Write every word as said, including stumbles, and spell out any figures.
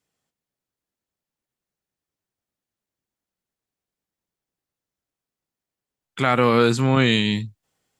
Claro, es muy,